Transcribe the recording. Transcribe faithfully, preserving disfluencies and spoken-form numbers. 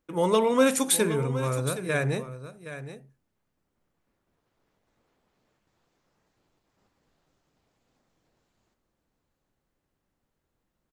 Onlar olmayı da çok Onlar seviyorum bu olmayı da çok arada. seviyorum bu Yani arada. Yani